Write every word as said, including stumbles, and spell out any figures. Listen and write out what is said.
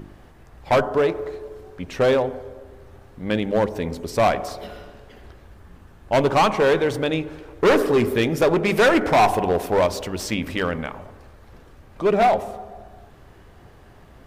heartbreak, betrayal, many more things besides. On the contrary, there's many earthly things that would be very profitable for us to receive here and now. Good health,